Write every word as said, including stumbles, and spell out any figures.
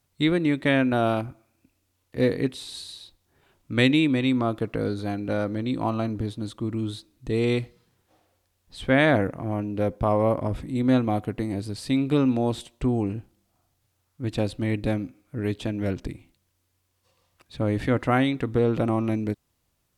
Even you can uh, i- it's many many marketers and uh, many online business gurus, they swear on the power of email marketing as the single most tool which has made them rich and wealthy. So if you're trying to build an online business,